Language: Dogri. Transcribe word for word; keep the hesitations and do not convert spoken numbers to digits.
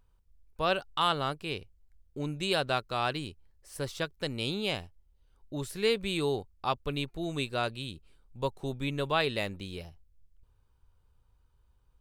पर हालां-के उं'दी अदाकारी सशक्त नेईं ऐ, उसलै बी ओह् अपनी भूमिका गी बखूबी नभाई लैंदी ऐ।